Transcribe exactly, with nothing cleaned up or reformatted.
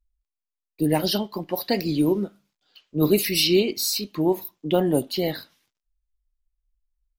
De l'argent qu'emporta Guillaume, nos réfugiés, si pauvres, donnent le tiers.